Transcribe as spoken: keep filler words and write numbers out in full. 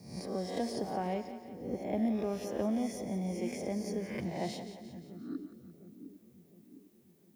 This was justified with Emmendorf's illness and his extensive confession.